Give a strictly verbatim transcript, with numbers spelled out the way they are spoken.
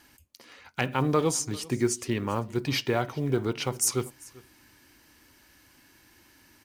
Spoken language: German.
Ein anderes wichtiges Thema wird die Stärkung der Wirtschaftsreform